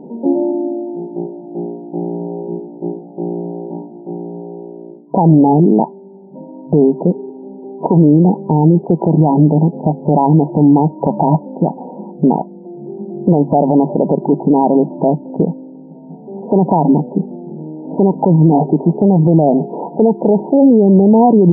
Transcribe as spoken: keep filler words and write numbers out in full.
Cannella, pepe, cumino, anice, coriandolo, zafferano, sommatto, passia, no, non servono solo per cucinare le spezie. Sono farmaci, sono cosmetici, sono veleni, sono profumi e memorie di